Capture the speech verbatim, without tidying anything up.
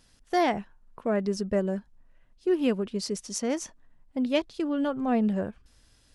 "There!" cried Isabella, "you hear what your sister says, and yet you will not mind her."